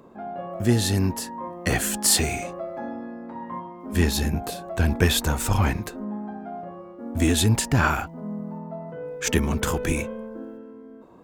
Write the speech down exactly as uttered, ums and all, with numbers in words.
Wir sind F C. Wir sind dein bester Freund. Wir sind da. Stimm und Truppi.